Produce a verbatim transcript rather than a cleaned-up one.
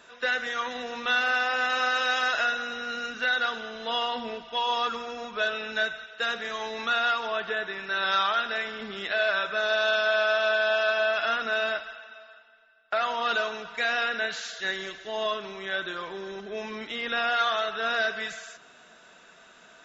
اتبعوا ما أنزل الله قالوا بل نتبع ما وجدنا عليه آباءنا أولو كان الشيطان يدعوهم إلى عذاب السعير